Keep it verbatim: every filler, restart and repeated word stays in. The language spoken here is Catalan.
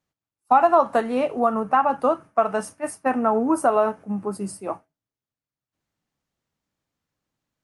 Fora del taller ho anotava tot per després fer-ne ús a la composició.